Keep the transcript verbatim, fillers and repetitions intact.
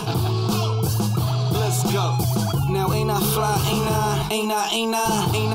Let's go. Now ain't I fly, ain't I, ain't I, ain't I, ain't I.